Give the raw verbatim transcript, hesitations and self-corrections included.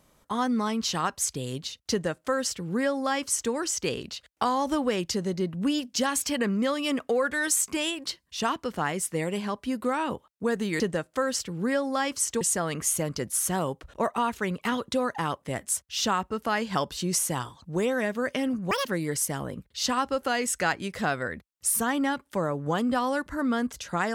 online shop stage to the first real-life store stage, all the way to the did we just hit a million orders stage. Shopify's there to help you grow. Whether you're to the first real-life store selling scented soap or offering outdoor outfits, Shopify helps you sell. Wherever and whenever you're selling, Shopify's got you covered. Sign up for a one dollar per month trial